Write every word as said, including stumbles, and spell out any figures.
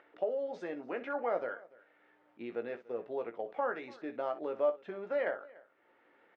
polls in winter weather, even if the political parties did not live up to their